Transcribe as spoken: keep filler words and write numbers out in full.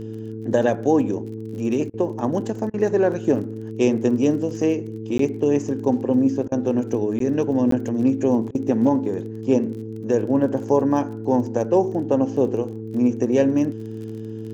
dar apoyo directo a muchas familias de la región, entendiéndose que esto es el compromiso tanto de nuestro gobierno como de nuestro ministro don Cristian Monkeberg, quien de alguna otra forma constató junto a nosotros ministerialmente